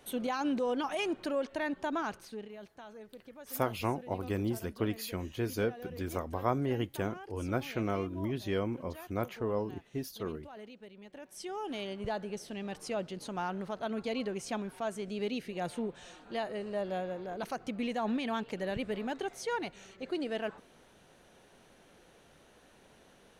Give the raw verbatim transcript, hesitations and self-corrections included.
Sargent organise les collections Jessup des arbres américains au National Museum of Natural History. I dati che sono emersi oggi insomma, hanno, hanno chiarito che siamo in fase di verifica sulla la, la, la, la fattibilità o meno anche della riperimetrazione e quindi verrà